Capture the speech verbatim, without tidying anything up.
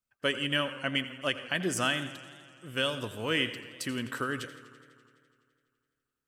But you know, I mean, like I designed Veil the Void to encourage